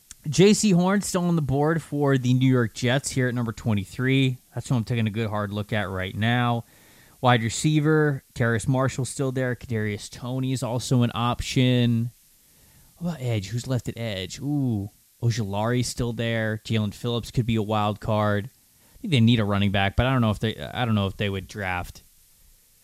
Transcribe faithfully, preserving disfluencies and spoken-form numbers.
J C Horn still on the board for the New York Jets here at number twenty-three. That's what I'm taking a good hard look at right now. Wide receiver, Terrace Marshall still there. Kadarius Toney is also an option. What about edge? Who's left at edge? Ooh, Ojulari's still there. Jalen Phillips could be a wild card. I think they need a running back, but I don't know if they. I don't know if they would draft